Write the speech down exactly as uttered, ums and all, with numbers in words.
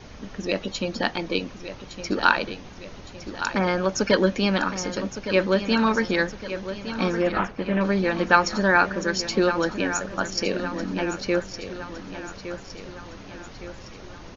because we have to change that ending because we have to change to I. And let's look at lithium and oxygen. We have lithium over here, and we have oxygen over here, and they balance each other out because there's two of lithium, so plus two, and then negative two.